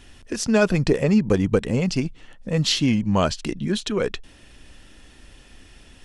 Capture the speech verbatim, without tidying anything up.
It's nothing to anybody but Auntie, and she must get used to it.